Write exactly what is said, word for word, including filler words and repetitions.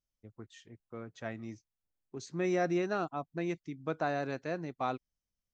या कुछ एक चाइनीज। उसमें यार ये ना अपना ये तिब्बत आया रहता है नेपाल,